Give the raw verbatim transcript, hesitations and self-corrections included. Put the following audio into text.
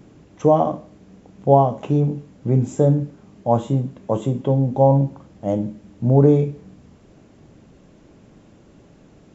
Chua Phung Kim Vincent Hoisington and Murray